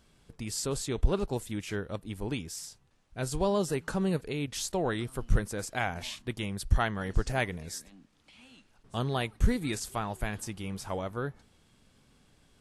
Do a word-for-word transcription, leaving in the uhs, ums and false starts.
the socio-political future of Ivalice, as well as a coming-of-age story for Princess Ashe, the game's primary protagonist. Unlike previous Final Fantasy games, however,